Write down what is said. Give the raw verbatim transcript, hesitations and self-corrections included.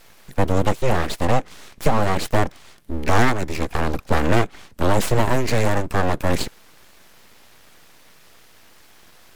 ve doğudaki yağışlara, ki o yağışlar devam edecek aralıklarla, dolayısıyla önce yarın tarla karışık